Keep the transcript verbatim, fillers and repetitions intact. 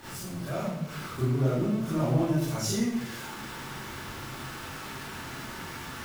그리고 그런 어머니한테 다시